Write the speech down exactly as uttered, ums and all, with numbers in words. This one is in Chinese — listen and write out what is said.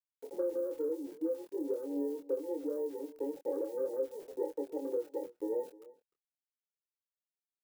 那当时已经是源于本目标完成考量来解释他们的选择。